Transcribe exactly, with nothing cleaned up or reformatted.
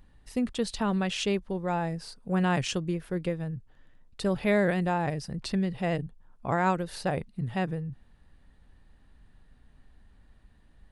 Think just how my shape will rise when I shall be forgiven, till hair and eyes and timid head are out of sight in heaven.